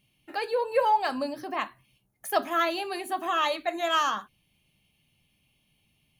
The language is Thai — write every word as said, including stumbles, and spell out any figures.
ก็ยุ่งๆอ่ะมึงคือแบบเซอร์ไพรส์มึงเซอร์ไพรส์เป็นไงล่ะ